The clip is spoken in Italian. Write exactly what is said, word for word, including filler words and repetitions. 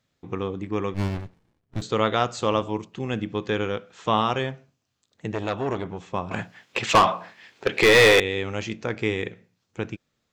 quello, di quello che questo ragazzo ha la fortuna di poter fare e del lavoro che può fare, che fa, perché è una città che praticamente